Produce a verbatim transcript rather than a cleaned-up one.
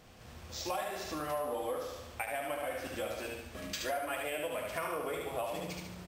Slide this through our rollers. I have my heights adjusted. Grab my handle, my counterweight will help me.